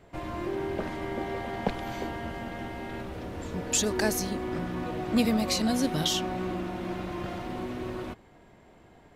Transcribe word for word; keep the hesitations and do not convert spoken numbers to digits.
Przy okazji, nie wiem, jak się nazywasz.